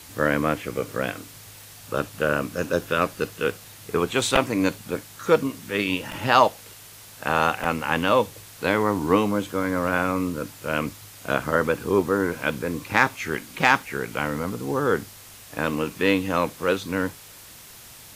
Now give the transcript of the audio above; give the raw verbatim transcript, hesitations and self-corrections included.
very much of a friend. But um, they, they felt that uh, it was just something that, that couldn't be helped. Uh, and I know there were rumors going around that um, uh, Herbert Hoover had been captured, captured, I remember the word, and was being held prisoner